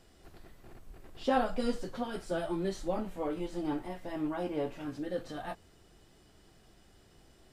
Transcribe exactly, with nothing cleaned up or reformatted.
Shout out goes to Clydeside on this one for using an F M radio transmitter to